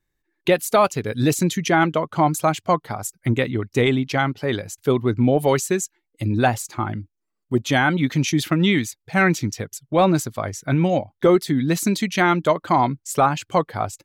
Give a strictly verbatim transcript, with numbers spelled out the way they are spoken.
Get started at listentojam.com slash podcast and get your daily Jam playlist filled with more voices in less time. With Jam, you can choose from news, parenting tips, wellness advice, and more. Go to listentojam.com slash podcast